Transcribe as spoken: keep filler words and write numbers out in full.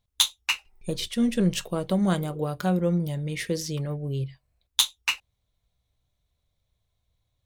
Ekicuncu nikikwata omwanya gwa kabiri omu nyamaishwa eziine obwira.